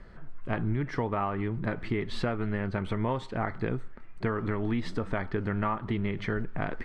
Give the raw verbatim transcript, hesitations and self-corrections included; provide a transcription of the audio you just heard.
At neutral value, at pH seven, the enzymes are most active. They're, they're least affected. They're not denatured at